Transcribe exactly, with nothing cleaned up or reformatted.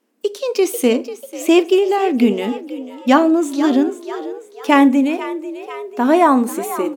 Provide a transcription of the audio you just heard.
İkincisi, Sevgililer Günü, yalnızların kendini daha yalnız hissettiği